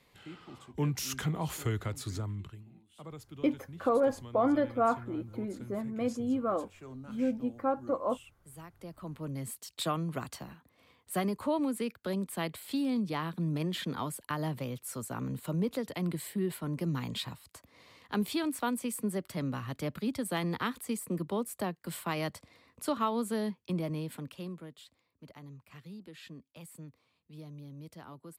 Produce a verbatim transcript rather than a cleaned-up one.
und kann auch Völker zusammenbringen. Aber das bedeutet nicht, dass man roughly to the medieval judicato of, sagt der Komponist John Rutter. Seine Chormusik bringt seit vielen Jahren Menschen aus aller Welt zusammen, vermittelt ein Gefühl von Gemeinschaft. Am vierundzwanzigsten September hat der Brite seinen achtzigsten Geburtstag gefeiert, zu Hause in der Nähe von Cambridge mit einem karibischen Essen, wie er mir Mitte August